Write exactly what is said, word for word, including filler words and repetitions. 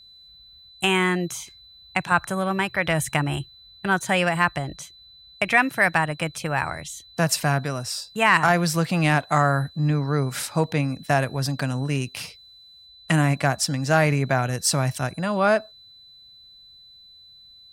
and I popped a little microdose gummy. And I'll tell you what happened. I drummed for about a good two hours. That's fabulous. Yeah. I was looking at our new roof, hoping that it wasn't going to leak. And I got some anxiety about it. So I thought, you know what?